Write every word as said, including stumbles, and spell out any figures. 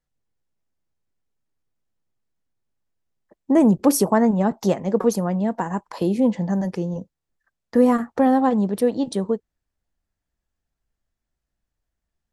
那你不喜欢的，你要点那个不喜欢，你要把他培训成他能给你。对呀，不然的话，你不就一直会